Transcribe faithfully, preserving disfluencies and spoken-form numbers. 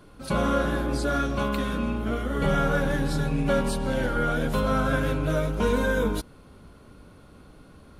Times I look in her eyes, and that's where I find a glimpse.